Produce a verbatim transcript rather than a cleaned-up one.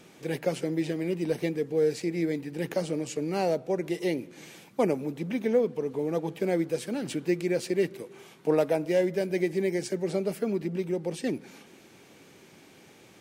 Tres casos en Villa Minetti, la gente puede decir, y veintitrés casos no son nada, porque en... Bueno, multiplíquelo por, con una cuestión habitacional. Si usted quiere hacer esto por la cantidad de habitantes que tiene que ser por Santa Fe, multiplíquelo por cien.